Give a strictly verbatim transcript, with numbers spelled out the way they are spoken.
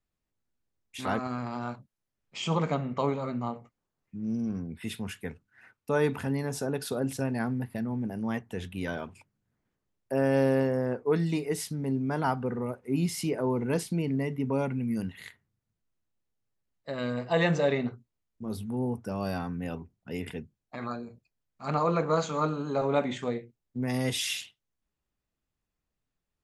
مش العادي. ما الشغل كان طويل قوي النهارده. امم مفيش مشكلة. طيب خليني أسألك سؤال سهل يا عم، كنوع من أنواع التشجيع، يلا. آه قول لي اسم الملعب الرئيسي أو الرسمي لنادي بايرن ميونخ. آه... اليانز ارينا. مظبوط أهو يا عم، يلا أي خدمة. عيب عليك. انا اقول لك بقى سؤال لولبي شويه. ماشي.